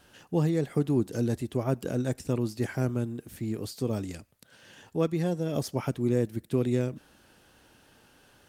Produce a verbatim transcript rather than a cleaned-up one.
وهي الحدود التي تعد الأكثر ازدحاما في أستراليا. وبهذا أصبحت ولاية فيكتوريا